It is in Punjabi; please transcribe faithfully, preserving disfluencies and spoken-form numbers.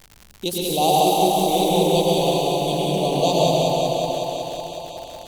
ਇਸ ਕਲਾਸ ਵਿੱਚ